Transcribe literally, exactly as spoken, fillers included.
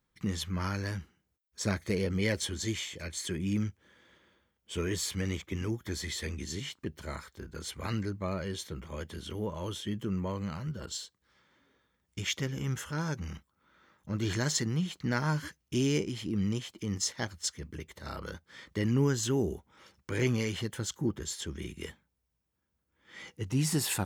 Male, sagte er mehr zu sich als zu ihm, so ist's mir nicht genug, dass ich sein Gesicht betrachte, das wandelbar ist und heute so aussieht und morgen anders. Ich stelle ihm Fragen, und ich lasse nicht nach, ehe ich ihm nicht ins Herz geblickt habe, denn nur so bringe ich etwas Gutes zuwege. Dieses